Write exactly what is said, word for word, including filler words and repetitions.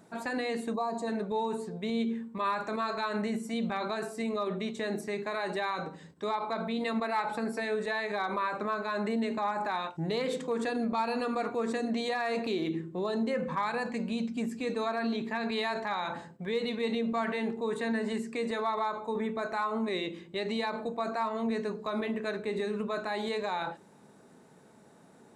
Option A Subhash Chandra Bose, B Mahatma Gandhi, सी भगत सिंह और D Chandrashekhar Azad. तो आपका बी नंबर ऑप्शन सही हो जाएगा, महात्मा गांधी ने कहा था। नेक्स्ट क्वेश्चन बारह नंबर क्वेश्चन दिया है कि वंदे भारत गीत किसके द्वारा लिखा गया था। वेरी वेरी इंपॉर्टेंट क्वेश्चन है जिसके जवाब आपको भी पता होंगे। यदि आपको पता होंगे तो कमेंट करके जरूर बताइएगा।